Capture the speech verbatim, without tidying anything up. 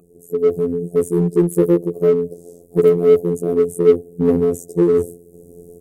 Wir haben aus Indien zurückgekommen, hat dann auch uns alle so Namaste